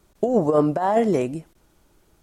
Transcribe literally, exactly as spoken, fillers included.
oumbärlig